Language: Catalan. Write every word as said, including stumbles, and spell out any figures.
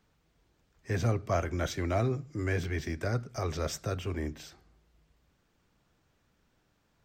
És el parc nacional més visitat als Estats Units.